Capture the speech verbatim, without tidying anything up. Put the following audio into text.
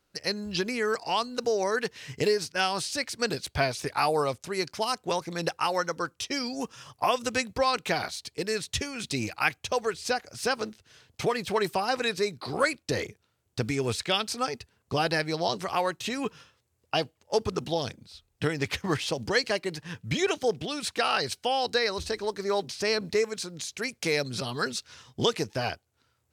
engineer on the board. It is now six minutes past the hour of three o'clock. Welcome into hour number two of the big broadcast. It is Tuesday, October seventh, twenty twenty-five. It is a great day to be a Wisconsinite. Glad to have you along for hour two. I've opened the blinds during the commercial break. I could, beautiful blue skies, fall day. Let's take a look at the old Sam Davidson street cam zoomers. Look at that.